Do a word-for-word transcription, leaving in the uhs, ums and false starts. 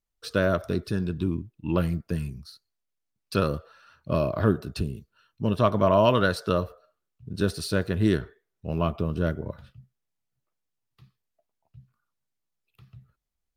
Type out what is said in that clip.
staff, they tend to do lame things to uh, hurt the team. I'm going to talk about all of that stuff in just a second here on Locked On Jaguars.